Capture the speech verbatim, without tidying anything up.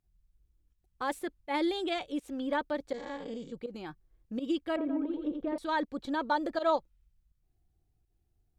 अस पैह्लें गै इस मीरा पर चर्चा करी चुके दे आं! मिगी घड़ी मुड़ी इक्कै सोआल पुच्छना बंद करो।